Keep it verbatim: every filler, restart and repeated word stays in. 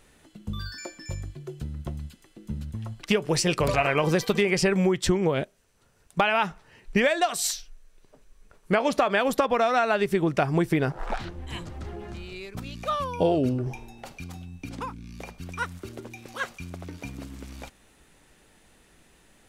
Tío, pues el contrarreloj de esto tiene que ser muy chungo, ¿eh? Vale, va. Nivel dos. Me ha gustado, me ha gustado por ahora la dificultad. Muy fina. Oh.